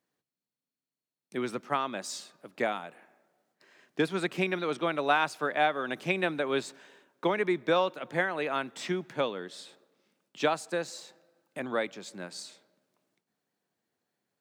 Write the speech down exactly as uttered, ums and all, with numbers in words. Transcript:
It was the promise of God. This was a kingdom that was going to last forever, and a kingdom that was going to be built apparently on two pillars, justice and righteousness.